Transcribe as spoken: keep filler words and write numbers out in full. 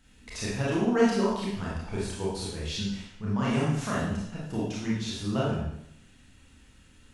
Tip had already occupied the post of observation when my young friend had thought to reach it alone.